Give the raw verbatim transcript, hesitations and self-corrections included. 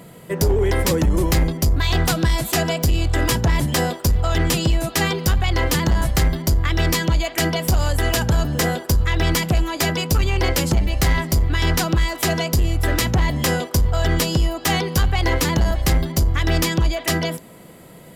I do it for you. My commerce, you're the key to my padlock. Only you can open up my lock. I'm in a moja twenty-four zero o'clock. I'm in a king of your big you need to shake it. My commerce, you're the key to my padlock. Only you can open up my lock. I'm in a moja twenty-four.